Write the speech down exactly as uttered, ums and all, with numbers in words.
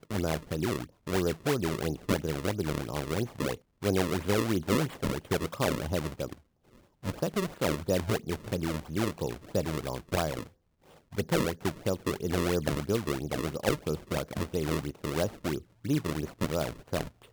from Al-Khalil were reporting in southern Lebanon on Wednesday when an Israeli demonstrators were caught ahead of them. The second strike then hit Miz Khalil's vehicle, setting it on fire. The pair took shelter in a nearby building that was also struck as they needed to rescue, leaving Miz Khalil trapped.